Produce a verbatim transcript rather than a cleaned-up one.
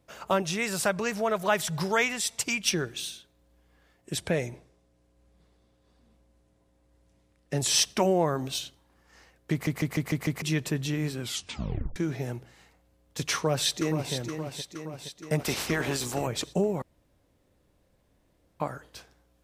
on Jesus, I believe one of life's greatest teachers is pain. And storms pick you to Jesus, to him, to trust in him, and to hear his voice. Or heart.